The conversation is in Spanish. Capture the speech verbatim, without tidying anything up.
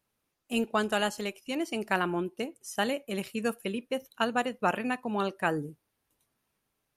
En cuanto a las elecciones en Calamonte, sale elegido Felípez Álvarez Barrena como alcalde.